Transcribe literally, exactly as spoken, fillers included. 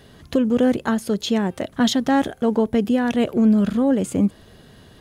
tulburări asociate. Așadar, logopedia are un rol esențial